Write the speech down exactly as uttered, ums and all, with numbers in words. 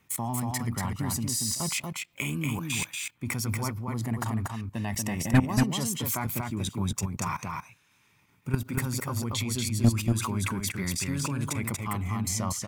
falling, falling to the ground. He was in such, such anguish, anguish because of because what, what was going to come, come the next day. And, and it wasn't just the fact that he was going to die, but it was because, because of what Jesus knew he was going to experience. He was going to take upon himself